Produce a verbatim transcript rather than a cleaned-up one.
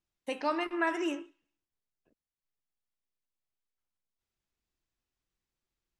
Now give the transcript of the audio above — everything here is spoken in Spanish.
¿Se come en Madrid?